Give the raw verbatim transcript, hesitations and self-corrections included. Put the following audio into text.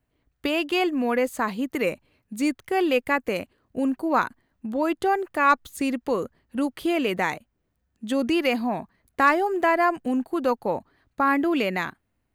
ᱯᱮᱜᱮᱞ ᱢᱚᱲᱮ ᱥᱟᱹᱦᱤᱛ ᱨᱮ ᱡᱤᱛᱠᱟᱹᱨ ᱞᱮᱠᱟᱛᱮ ᱩᱱᱠᱩᱣᱟᱜ ᱵᱮᱭᱴᱚᱱ ᱠᱟᱯ ᱥᱤᱨᱯᱟᱹ ᱨᱩᱠᱷᱤᱭᱟᱹ ᱞᱮᱫᱟᱭ, ᱡᱩᱫᱤ ᱨᱮᱦᱚᱸ ᱛᱟᱭᱚᱢ ᱫᱟᱨᱟᱢ ᱩᱱᱠᱩ ᱫᱚᱠᱚ ᱯᱟᱹᱰᱩ ᱞᱮᱱᱟ ᱾